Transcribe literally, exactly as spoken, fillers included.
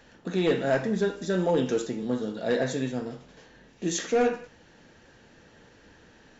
Okay, yeah, I think this one this one more interesting I ask you this one ah describe